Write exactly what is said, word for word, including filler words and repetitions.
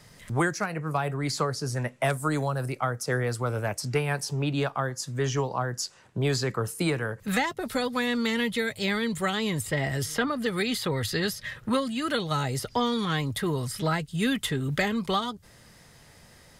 We're trying to provide resources in every one of the arts areas, whether that's dance, media arts, visual arts, music, or theater. V A P A Program Manager Aaron Bryan says some of the resources will utilize online tools like YouTube and blog.